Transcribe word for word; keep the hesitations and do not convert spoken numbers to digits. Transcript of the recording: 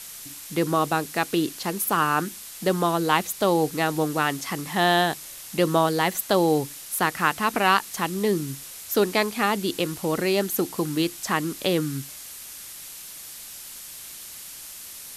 เดอะมอลล์บางกะปิชั้นสามเดอะมอลล์ไลฟ์สโตร์งามวงวานชั้นห้าเดอะมอลล์ไลฟ์สโตร์สาขาท่าพระชั้นหนึ่งศูนย์การค้าดีเอ็มโพเรียมสุขุมวิทชั้น เอ็ม